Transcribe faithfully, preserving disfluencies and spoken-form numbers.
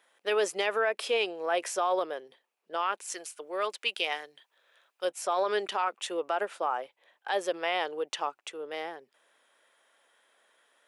There was never a king like Solomon, not since the world began. But Solomon talked to a butterfly, as a man would talk to a man.